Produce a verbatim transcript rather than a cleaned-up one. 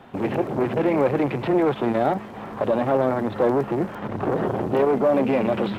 We're, we're heading, we're heading continuously now. I don't know how long I can stay with you. There we've gone again. That was